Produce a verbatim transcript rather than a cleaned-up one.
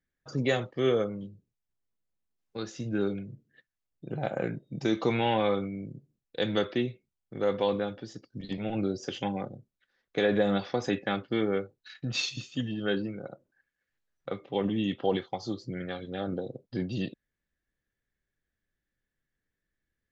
intrigué un peu euh, aussi de, la, de comment euh, Mbappé va aborder un peu cette Coupe du Monde, sachant euh, que la dernière fois, ça a été un peu euh, difficile, j'imagine, euh, pour lui et pour les Français aussi de manière générale, de, de,